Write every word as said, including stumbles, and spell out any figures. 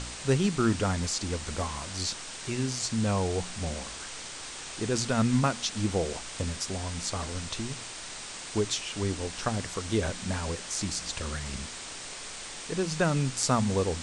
The Hebrew dynasty of the gods is no more. It has done much evil in its long sovereignty, which we will try to forget now it ceases to reign. It has done some little